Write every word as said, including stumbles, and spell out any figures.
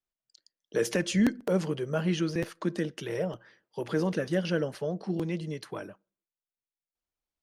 La statue, œuvre de Marie-Joseph Cautel-Clerc, représente la Vierge à l'Enfant couronnée d'une étoile.